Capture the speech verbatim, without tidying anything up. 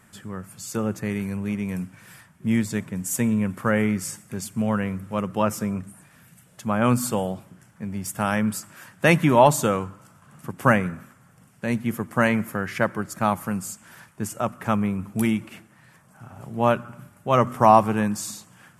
who are facilitating and leading in music and singing and praise this morning. What a blessing to my own soul in these times. Thank you also for praying. Thank you for praying for Shepherd's Conference this upcoming week. Uh, what what a providence